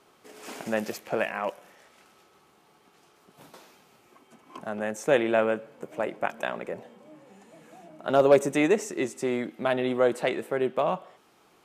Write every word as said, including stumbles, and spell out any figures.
and then just pull it out. And then slowly lower the plate back down again. Another way to do this is to manually rotate the threaded bar.